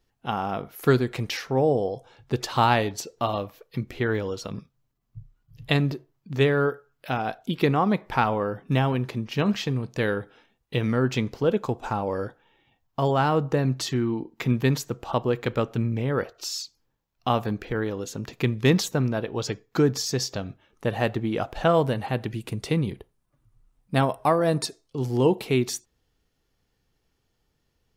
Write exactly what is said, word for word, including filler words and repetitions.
uh, further control the tides of imperialism. And their uh, economic power, now in conjunction with their emerging political power, allowed them to convince the public about the merits of imperialism, to convince them that it was a good system that had to be upheld and had to be continued. Now, Arendt locates